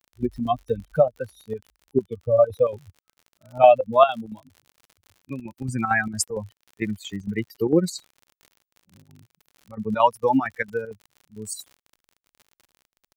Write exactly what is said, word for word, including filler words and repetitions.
liksim akcentu, kā tas ir, kur tur kājas aug, kādam lēmumam. Nu, uzzinājām mēs to pirms šīs Britu tūras. Varbūt daudz domāju, kad būs